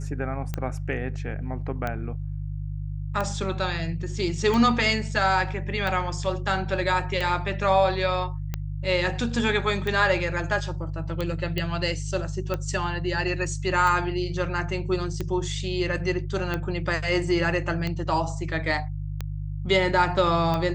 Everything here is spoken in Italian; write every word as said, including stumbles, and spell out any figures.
della nostra specie, è molto bello. Assolutamente, sì. Se uno pensa che prima eravamo soltanto legati a petrolio e a tutto ciò che può inquinare, che in realtà ci ha portato a quello che abbiamo adesso, la situazione di aree irrespirabili, giornate in cui non si può uscire, addirittura in alcuni paesi l'aria è talmente tossica che viene dato, viene